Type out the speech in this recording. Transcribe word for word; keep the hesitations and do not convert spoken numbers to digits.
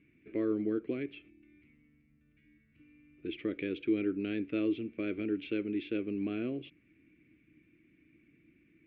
Barroom work lights. This truck has two hundred nine thousand five hundred seventy-seven miles.